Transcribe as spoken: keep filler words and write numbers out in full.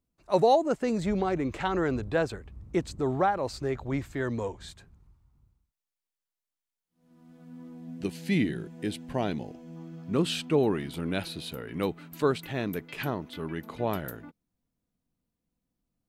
Of all the things you might encounter in the desert, it's the rattlesnake we fear most. The fear is primal. No stories are necessary, no first-hand accounts are required.